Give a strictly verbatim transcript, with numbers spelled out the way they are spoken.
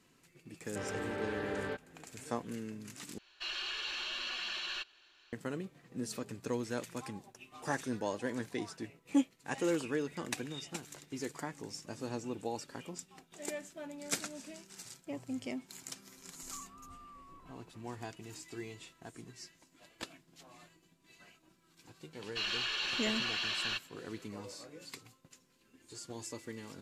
because either the fountain in front of me and this fucking throws out fucking crackling balls right in my face, dude. I thought there was a regular fountain, but no, it's not. These are crackles. That's what has little balls, crackles. Are you guys finding everything okay? Yeah, thank you. I like some more happiness, three inch happiness. I think I read it though. Yeah. I think I can send for everything else. So just small stuff right now.